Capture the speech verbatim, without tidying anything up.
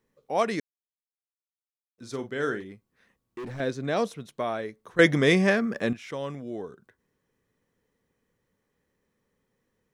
audio Zoberry, it has announcements by Craig Mayhem and Sean Ward.